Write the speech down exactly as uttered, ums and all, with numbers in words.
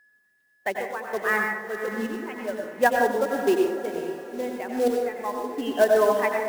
Tại cơ quan công an, vợ chồng Hiếu khai nhận do không có công việc ổn định nên đã mua trang bóng T Euro hai